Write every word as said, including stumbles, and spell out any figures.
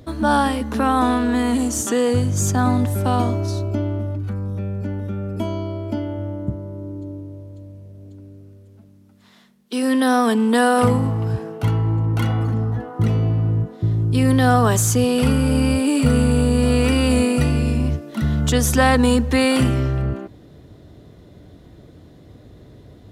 My promises sound false. You know I know, you know I see. Just let me be.